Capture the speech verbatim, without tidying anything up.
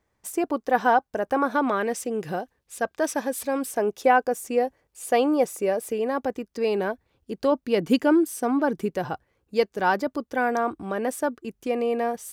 तस्य पुत्रः प्रथमः मानसिङ्घ् सप्तसहस्रं सङ्ख्याकस्य सैन्यस्य सेनापतित्वेन इतोप्यधिकं संवर्धितः, यत् राजपुत्राणां मनसब् इत्यनेन